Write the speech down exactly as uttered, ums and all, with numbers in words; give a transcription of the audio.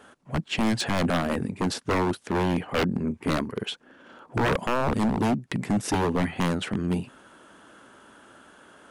What chance had I against those three hardened gamblers, who were all in league to conceal their hands from me?